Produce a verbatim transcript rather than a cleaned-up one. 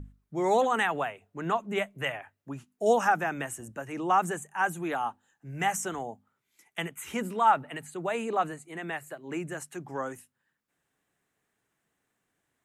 We're all on our way. We're not yet there. We all have our messes, but he loves us as we are, mess and all. And it's his love, and it's the way he loves us in a mess that leads us to growth